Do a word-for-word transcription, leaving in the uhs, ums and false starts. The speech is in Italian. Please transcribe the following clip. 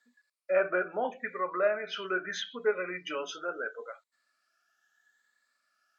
ebbe molti problemi sulle dispute religiose dell'epoca.